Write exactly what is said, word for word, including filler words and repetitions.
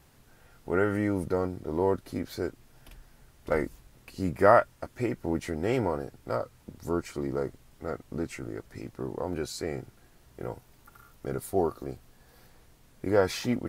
Whatever you've done, the Lord keeps it. Like, he got a paper with your name on it. Not virtually, like, not literally a paper. I'm just saying, you know, metaphorically. You got a sheet with